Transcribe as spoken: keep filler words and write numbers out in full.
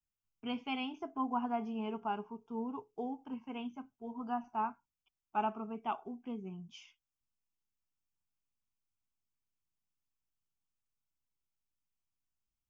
Preferência por guardar dinheiro para o futuro ou preferência por gastar para aproveitar o presente?